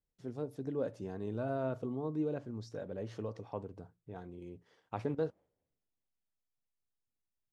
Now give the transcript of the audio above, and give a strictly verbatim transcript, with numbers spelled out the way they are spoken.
في الف... في دلوقتي يعني، لا في الماضي ولا في المستقبل، عيش في الوقت الحاضر ده يعني. عشان بس